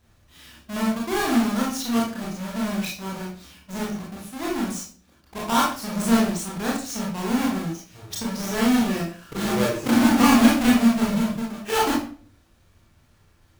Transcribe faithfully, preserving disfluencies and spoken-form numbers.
Nākotnē acis atkarīgs vienkārši tāda, знаете, как перформанс, такой акт в зале собрать всех баллонить, чтобы дизайнеры...